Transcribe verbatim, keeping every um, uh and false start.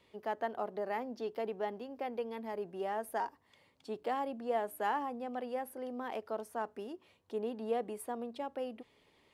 peningkatan orderan jika dibandingkan dengan hari biasa. Jika hari biasa hanya merias lima ekor sapi, kini dia bisa mencapai